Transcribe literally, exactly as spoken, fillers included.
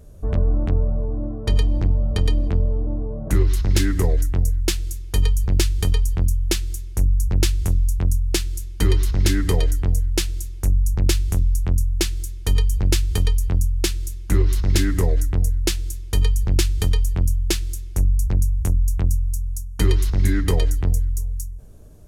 Get off.